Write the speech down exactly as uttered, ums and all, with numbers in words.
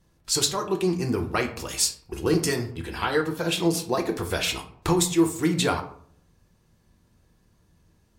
So start looking in the right place. With LinkedIn, you can hire professionals like a professional. Post your free job